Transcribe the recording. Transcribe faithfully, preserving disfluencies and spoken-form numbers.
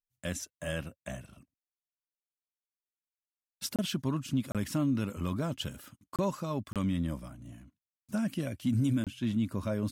S R R. Starszy porucznik Aleksander Logaczew kochał promieniowanie. Tak jak inni mężczyźni kochają